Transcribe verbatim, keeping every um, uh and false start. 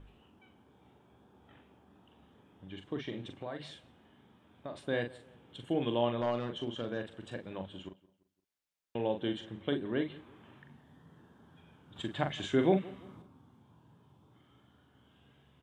and just push it into place. That's there to form the liner liner, it's also there to protect the knot as well. All I'll do to complete the rig is to attach the swivel.